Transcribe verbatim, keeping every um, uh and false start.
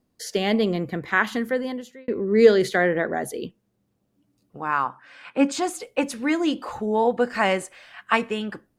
understanding and compassion for the industry really started at Resy. Wow. It's just, it's really cool because I think